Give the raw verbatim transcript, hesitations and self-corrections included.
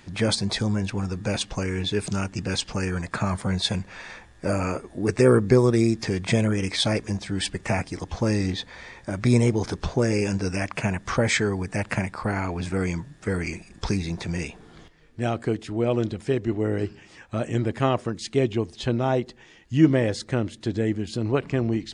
Justin Tillman's one of the best players, if not the best player in the conference, and uh, with their ability to generate excitement through spectacular plays, uh, being able to play under that kind of pressure with that kind of crowd was very, very pleasing to me. Now, Coach, well into February uh, in the conference schedule tonight, UMass comes to Davidson. What can we expect?